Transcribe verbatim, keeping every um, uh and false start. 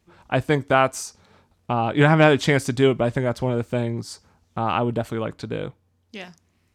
I think that's, uh, you know, I haven't had a chance to do it, but I think that's one of the things uh, I would definitely like to do. Yeah.